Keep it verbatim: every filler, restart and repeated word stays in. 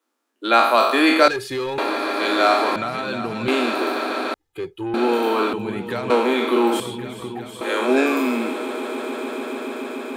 La fatídica lesión en la jornada del domingo que tuvo el dominicano Oneil Cruz en un